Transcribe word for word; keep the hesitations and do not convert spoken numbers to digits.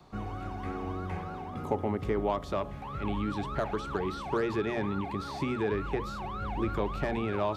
Corporal McKay walks up and he uses pepper spray, sprays it in, and you can see that it hits Liko Kenny, and it also